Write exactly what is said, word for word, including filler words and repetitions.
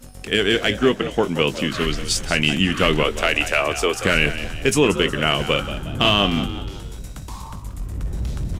It, it, I grew up in Hortonville too, so it was this tiny. You talk about tiny town, so it's kind of it's a little bigger now, but um,